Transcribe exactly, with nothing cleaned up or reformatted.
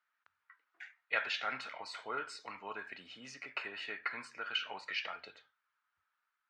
Er bestand aus Holz und wurde für die hiesige Kirche künstlerisch ausgestaltet.